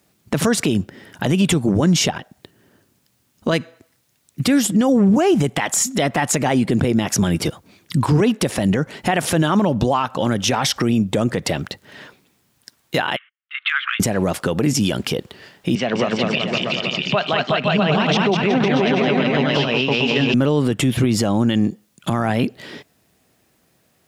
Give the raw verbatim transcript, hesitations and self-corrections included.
The first game, I think he took one shot. Like, there's no way that that's, that that's a guy you can pay max money to. Great defender. Had a phenomenal block on a Josh Green dunk attempt. Yeah, I, Josh Green's had a rough go, but he's a young kid. He's had a rough go. But like, like, like, like, watch go in the middle of the two three zone, and all right.